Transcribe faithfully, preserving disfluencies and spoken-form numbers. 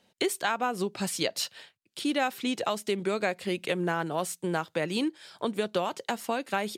Ist aber so passiert. Kida flieht aus dem Bürgerkrieg im Nahen Osten nach Berlin und wird dort erfolgreich